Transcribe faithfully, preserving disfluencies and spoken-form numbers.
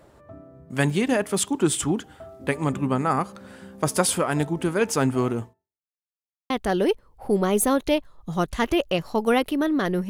Wenn jeder etwas Gutes tut, denkt man drüber nach, was das für eine gute Welt sein würde. এটালৈ সোমাই যাওঁতে হঠাতে এশ গৰাকীমান মানুহে